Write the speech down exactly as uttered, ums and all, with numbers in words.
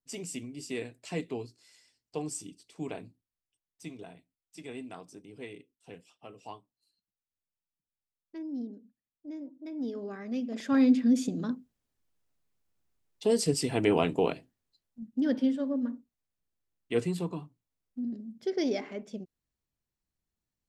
进行一些太多东西突然进来，进来你脑子你会很很慌。那你那那你有玩那个双人成行吗？双人成行还没玩过哎，你有听说过吗？有听说过？嗯，这个也还挺